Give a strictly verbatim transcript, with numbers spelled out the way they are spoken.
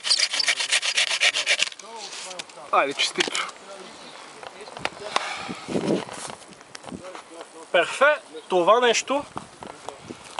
Ajde, čestito. Перфе, това нещо